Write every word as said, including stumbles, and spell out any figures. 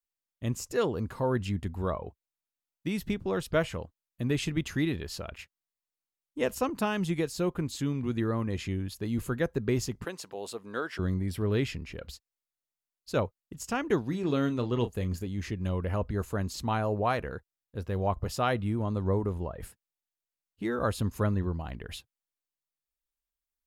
and still encourage you to grow. These people are special, and they should be treated as such. Yet sometimes you get so consumed with your own issues that you forget the basic principles of nurturing these relationships. So, it's time to relearn the little things that you should know to help your friends smile wider as they walk beside you on the road of life. Here are some friendly reminders.